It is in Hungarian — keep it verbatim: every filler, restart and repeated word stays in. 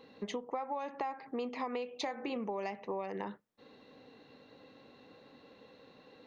Csukva voltak, mintha még csak bimbó lett volna.